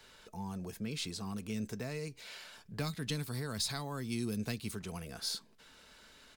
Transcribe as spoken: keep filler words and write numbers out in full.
On with me, she's on again today, Doctor Jennifer Harris. How are you? And thank you for joining us.